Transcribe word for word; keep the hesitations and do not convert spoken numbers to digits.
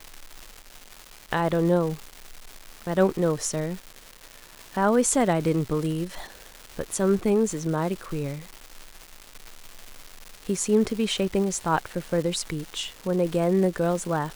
I don't know. I don't know, sir. I always said I didn't believe, but some things is mighty queer. He seemed to be shaping his thought for further speech, when again the girl's laugh